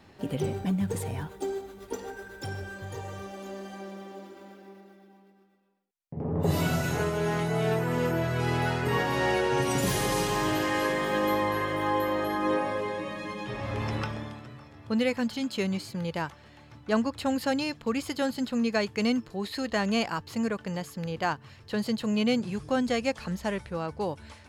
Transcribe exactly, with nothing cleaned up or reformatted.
이들을 만나보세요. 오늘의 컨트린 주요 뉴스입니다. 영국 총선이 보리스 존슨 총리가 이끄는 보수당의 압승으로 끝났습니다. 존슨 총리는 유권자에게 감사를 표하고